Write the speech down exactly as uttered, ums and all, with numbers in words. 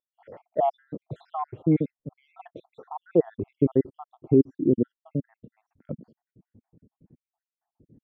And so he, you know, he's not the case either.